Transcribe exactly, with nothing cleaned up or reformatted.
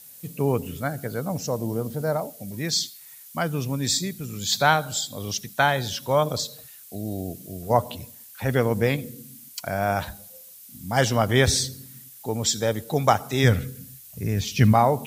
de todos, né? Quer dizer, não só do governo federal, como disse, mas dos municípios, dos estados, dos hospitais, escolas. O, o O C revelou bem, ah, mais uma vez, como se deve combater este mal